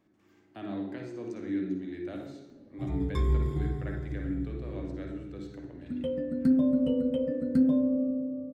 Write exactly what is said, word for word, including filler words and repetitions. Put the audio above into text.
En el cas dels avions militars, l'empenta prové pràcticament tota dels gasos d'escapament.